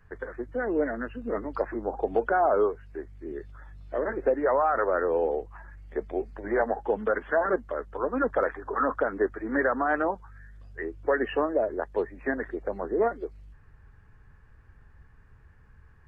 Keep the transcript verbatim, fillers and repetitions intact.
extrafederal, bueno, nosotros nunca fuimos convocados. Este, la verdad que estaría bárbaro que pu pudiéramos conversar, pa por lo menos para que conozcan de primera mano eh, cuáles son la, las posiciones que estamos llevando.